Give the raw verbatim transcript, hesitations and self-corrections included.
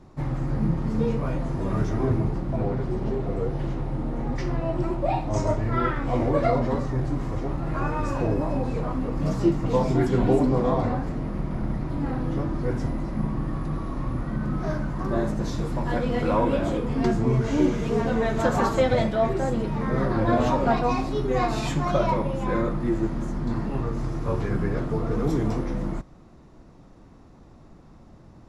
Was mit dem Boden rein. Schon? Jetzt. Da ist das Schiff komplett blau. Ist das das Feriendorf da? Die Schuhkartons? Die Schuhkartons, ja, die sind. Der Berg, der Lunge,